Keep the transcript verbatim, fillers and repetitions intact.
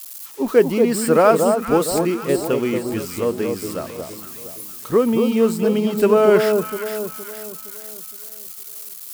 уходили сразу после этого эпизода из зала. Кроме ее знаменитого